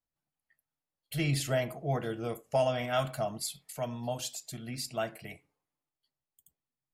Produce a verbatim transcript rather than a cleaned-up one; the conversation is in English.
Please rank order the following outcomes from most to least likely.